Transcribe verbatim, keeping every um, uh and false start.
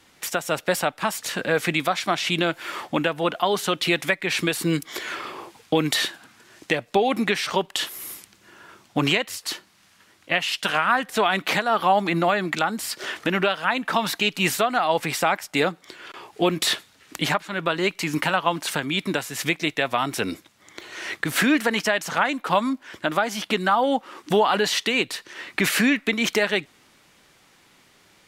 dass das besser passt äh, für die Waschmaschine. Und da wurde aussortiert, weggeschmissen und der Boden geschrubbt. Und jetzt erstrahlt so ein Kellerraum in neuem Glanz. Wenn du da reinkommst, geht die Sonne auf, ich sag's dir. Und ich habe schon überlegt, diesen Kellerraum zu vermieten. Das ist wirklich der Wahnsinn. Gefühlt, wenn ich da jetzt reinkomme, dann weiß ich genau, wo alles steht. Gefühlt bin ich der Regierung.